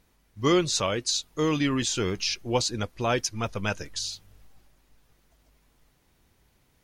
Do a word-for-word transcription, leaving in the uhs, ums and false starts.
Burnside's early research was in applied mathematics.